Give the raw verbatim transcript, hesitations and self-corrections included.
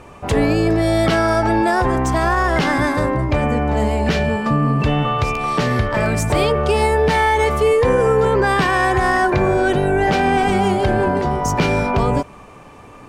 Dreaming of another time, another place. I was thinking that if you were mine, I would erase all the